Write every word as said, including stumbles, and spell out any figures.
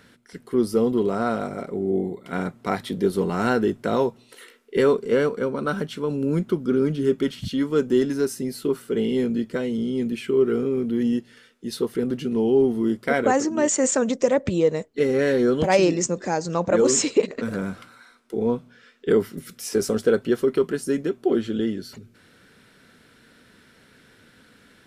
cruzando lá o, a parte desolada e tal. É, é, é uma narrativa muito grande e repetitiva deles assim sofrendo e caindo e chorando e, e sofrendo de novo. E, É cara, quase uma sessão de terapia, né? é, eu não Pra tive. eles, no caso, não pra Eu. você. Ah, pô, eu, sessão de terapia foi o que eu precisei depois de ler isso.